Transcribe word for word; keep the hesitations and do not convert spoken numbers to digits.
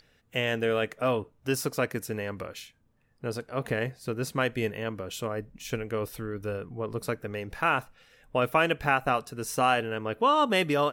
and they're like, oh, this looks like it's an ambush. And I was like, okay, so this might be an ambush, so I shouldn't go through the what looks like the main path. Well, I find a path out to the side, and I'm like, well, maybe I'll